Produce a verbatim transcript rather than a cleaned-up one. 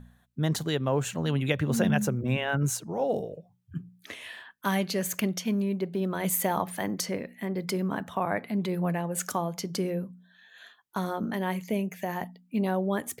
mentally, emotionally, when you get people saying that's a man's role? I just continued to be myself and to and to do my part and do what I was called to do. Um, and I think that, you know, once